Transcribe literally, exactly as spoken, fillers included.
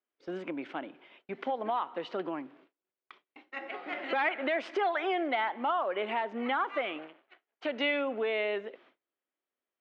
So this is going to be funny. You pull them off, they're still going, right? They're still in that mode. It has nothing to do with